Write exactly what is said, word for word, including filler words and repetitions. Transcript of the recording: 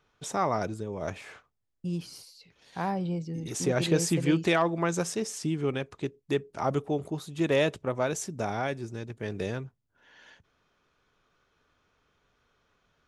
salários, eu acho. Isso. Ai, Jesus, E como você eu acha que queria a receber civil tem isso. algo mais acessível, né? Porque de- abre concurso direto para várias cidades, né? Dependendo.